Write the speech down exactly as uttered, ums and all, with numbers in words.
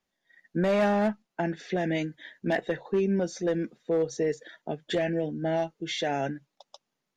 Maillart and Fleming met the Hui Muslim forces of General Ma Hushan.